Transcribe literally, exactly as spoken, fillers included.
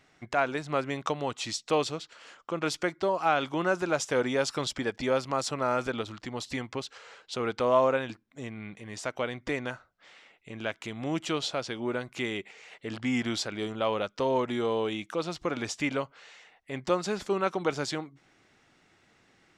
más bien como chistosos, con respecto a algunas de las teorías conspirativas más sonadas de los últimos tiempos, sobre todo ahora en, el, en, en esta cuarentena, en la que muchos aseguran que el virus salió de un laboratorio y cosas por el estilo. Entonces fue una conversación